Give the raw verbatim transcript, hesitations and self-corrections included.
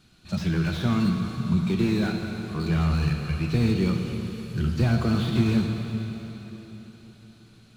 Esta celebración muy querida, rodeado del presbiterio, de los diáconos y de